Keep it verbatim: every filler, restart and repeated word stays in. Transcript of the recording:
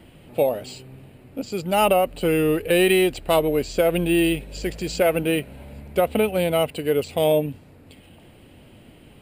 for us. This is not up to eighty, it's probably seventy, sixty, seventy. Definitely enough to get us home.